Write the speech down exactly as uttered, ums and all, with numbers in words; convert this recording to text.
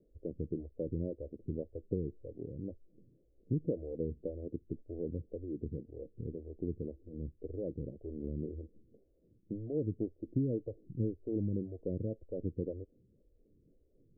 Tämä sopimus saatiin aikaiseksi vasta toissa vuonna. Ikämuodoista on otettu puhua vasta viitisen vuotta, joten voi kuvitella sellainen rääkärän kunnia niihin. Muovipussikielto ei Sulmanin mukaan ratkaise tätä.